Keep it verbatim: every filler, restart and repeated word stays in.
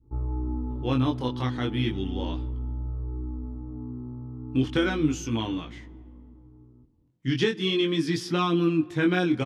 وَنَطَقَ حَبِيبُ اللّٰهِ. Muhterem Müslümanlar, yüce dinimiz İslam'ın temel